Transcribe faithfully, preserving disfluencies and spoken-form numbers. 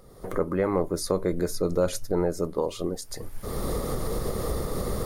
Проблема высокой государственной задолженности.